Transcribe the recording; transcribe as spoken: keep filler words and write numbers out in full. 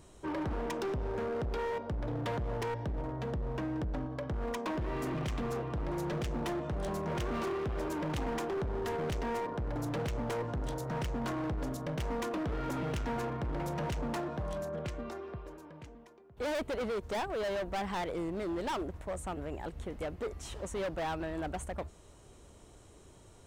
Jag heter Erika och jag jobbar här i Miniland på Sandving Alcudia Beach och så jobbar jag med mina bästa kompisar.